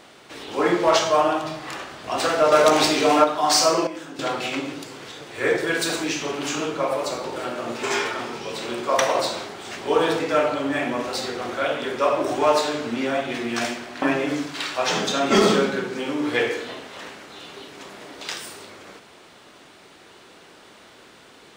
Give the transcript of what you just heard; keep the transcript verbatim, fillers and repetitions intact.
որի պաշտպանը անցակդատական մսիժանակ անսալում խնդրանքին հետ վերցեց միջնորդությունը կապված հակոբյանական կապված կապված, որ ես դիտարկում միայն մարդասիրական քայլ եւ դա ուղղված է միայն եւ միայն միայն հաշտության եզրեր գտնելու հետ։